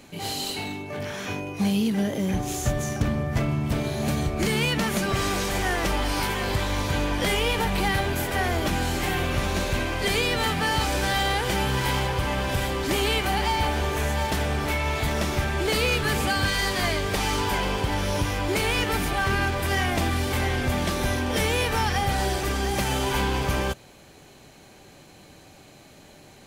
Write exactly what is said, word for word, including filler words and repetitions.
Ich liebe ist. Liebe sucht dich, Liebe kämpft dich, Liebe wird nicht, Liebe ist. Liebe soll nicht, Liebe fragt sich, Liebe ist.